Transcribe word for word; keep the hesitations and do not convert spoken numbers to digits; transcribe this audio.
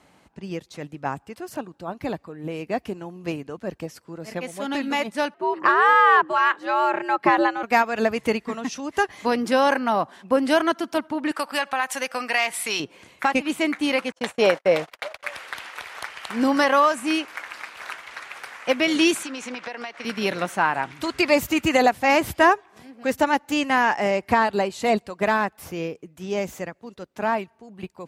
aprirci al dibattito. Saluto anche la collega che non vedo perché è scuro, perché siamo sono molto in illumi- mezzo al pubblico. Ah, buongiorno Carla Norgauer, l'avete riconosciuta? Buongiorno, buongiorno a tutto il pubblico qui al Palazzo dei Congressi. Fatevi che... sentire che ci siete. Numerosi e bellissimi, se mi permetti di dirlo, Sara. Tutti vestiti della festa. Questa mattina eh, Carla hai scelto, grazie, di essere appunto tra il pubblico